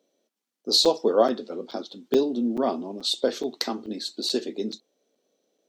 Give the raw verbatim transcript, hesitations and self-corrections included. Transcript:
The software I develop has to build and run on a special company-specific instance.